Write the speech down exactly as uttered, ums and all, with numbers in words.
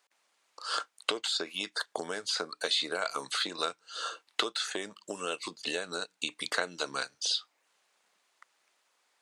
Tot seguit comencen a girar en fila tot fent una rotllana i picant de mans.